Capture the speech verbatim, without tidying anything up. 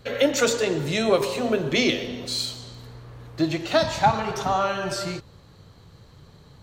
Interesting view of human beings. Did you catch how many times he